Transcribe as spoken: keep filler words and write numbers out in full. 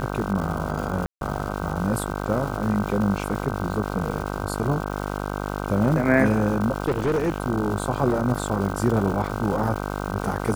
اتاكد مع مع ناس وبتاع ايا كانوا، مش فاكر بالظبط تفاصيلها. تمام. تمام. آه، المركب غرقت وصحى لقى نفسه على جزيره لوحده، وقعد بتاع كذا